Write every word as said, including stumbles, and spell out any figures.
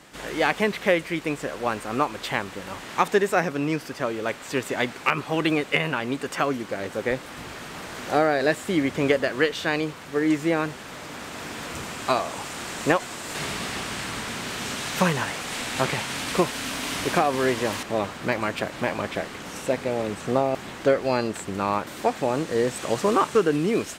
Yeah, I can't carry three things at once. I'm not a champ, you know. After this, I have a news to tell you. Like, seriously, I, I'm holding it in. I need to tell you guys, okay? Alright, let's see if we can get that red shiny very easy on. Oh, nope. Finally. Okay, cool. We caught Virizion. Oh, Magmar check, Magmar check. Second one's not. Third one's not. Fourth one is also not. So the news.